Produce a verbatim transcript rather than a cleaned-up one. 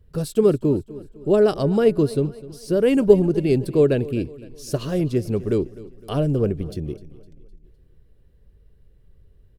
కస్టమర్కు వాళ్ళ అమ్మాయి కోసం సరైన బహుమతిని ఎంచుకోవడానికి సహాయం చేసినప్పుడు ఆనందమనిపించింది.